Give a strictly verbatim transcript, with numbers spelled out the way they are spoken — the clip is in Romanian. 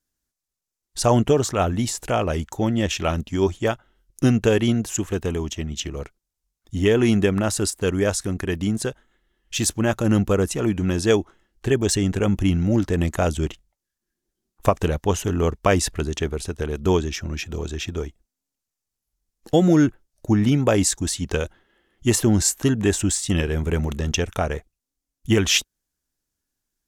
S-au întors la Listra, la Iconia și la Antiohia, întărind sufletele ucenicilor. El îi îndemna să stăruiască în credință și spunea că în împărăția lui Dumnezeu trebuie să intrăm prin multe necazuri. Faptele Apostolilor paisprezece, versetele douăzeci și unu și douăzeci și doi. Omul cu limba iscusită este un stâlp de susținere în vremuri de încercare. El știe